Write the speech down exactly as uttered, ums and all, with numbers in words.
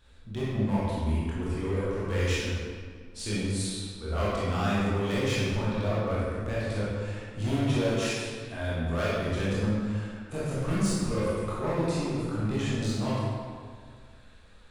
did not meet with your approbation, since, without denying the relation pointed out by the competitor, you judged, and rightly, gentlemen, that the principle of equality of conditions is not